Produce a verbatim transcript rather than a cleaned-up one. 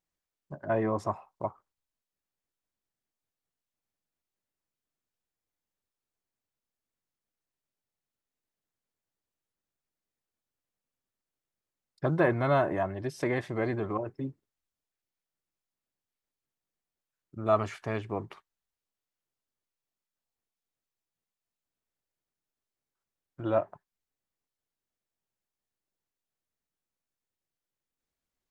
ايوه صح صح. تصدق ان انا يعني لسه جاي في بالي دلوقتي. لا ما شفتهاش برضو. لا.